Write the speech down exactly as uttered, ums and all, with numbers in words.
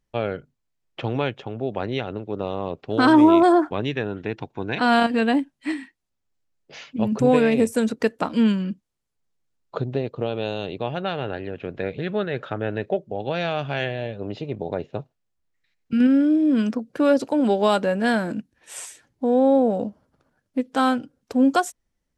헐, 정말 정보 많이 아는구나. 도움이 많이 되는데, 덕분에? 아, 그래? 어, 음, 도움이 근데, 됐으면 좋겠다. 음. 근데 그러면 이거 하나만 알려줘. 내가 일본에 가면은 꼭 먹어야 할 음식이 뭐가 있어? 음, 도쿄에서 꼭 먹어야 되는, 오, 일단, 돈까스